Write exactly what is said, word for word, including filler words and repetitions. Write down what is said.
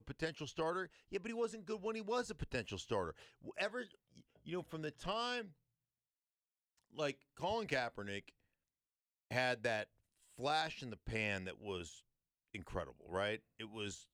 potential starter. Yeah, but he wasn't good when he was a potential starter. Ever, you know, from the time like Colin Kaepernick had that flash in the pan that was incredible, right? It was